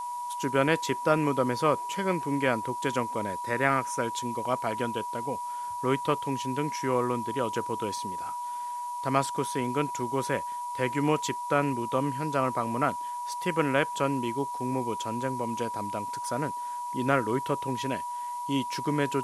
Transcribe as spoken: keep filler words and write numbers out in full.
주변의 집단 무덤에서 최근 붕괴한 독재 정권의 대량 학살 증거가 발견됐다고 로이터 통신 등 주요 언론들이 어제 보도했습니다. 다마스쿠스 인근 두 곳의 대규모 집단 무덤 현장을 방문한 스티븐 랩 전 미국 국무부 전쟁범죄 담당 특사는 이날 로이터 통신에 이 죽음의 조직